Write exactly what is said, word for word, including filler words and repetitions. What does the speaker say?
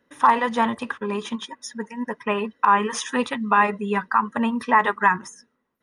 Phylogenetic relationships within the clade are illustrated by the accompanying cladograms.